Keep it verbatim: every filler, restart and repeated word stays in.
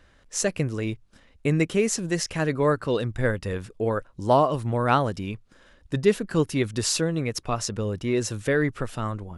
Secondly, in the case of this categorical imperative, or law of morality, the difficulty of discerning its possibility is a very profound one.